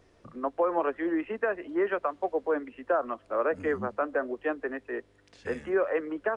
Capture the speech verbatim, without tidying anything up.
no podemos recibir visitas y ellos tampoco pueden visitarnos. La verdad es que es bastante angustiante en ese sí. sentido. En mi caso